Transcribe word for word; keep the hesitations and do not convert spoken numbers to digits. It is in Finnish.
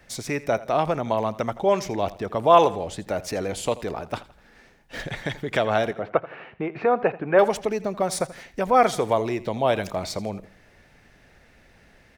siitä, että Ahvenanmaalla on tämä konsulaatti, joka valvoo sitä, että siellä ei ole sotilaita, mikä on vähän erikoista, niin se on tehty Neuvostoliiton kanssa ja Varsovan liiton maiden kanssa mun